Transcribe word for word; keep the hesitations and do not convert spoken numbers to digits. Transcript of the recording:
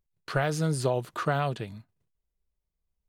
Presence of crowding.